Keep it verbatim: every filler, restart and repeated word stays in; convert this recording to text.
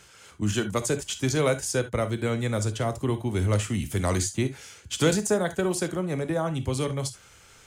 Už dvacet čtyři let se pravidelně na začátku roku vyhlašují finalisti. Čtveřice, na kterou se kromě mediální pozornost